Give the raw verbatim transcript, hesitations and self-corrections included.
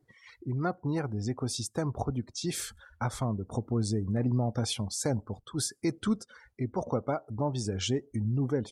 et maintenir des écosystèmes productifs afin de proposer une alimentation saine pour tous et toutes, et pourquoi pas d'envisager une nouvelle